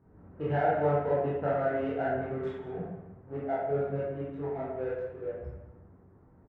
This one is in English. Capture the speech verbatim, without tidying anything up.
It has one public primary and middle school with approximately two hundred students.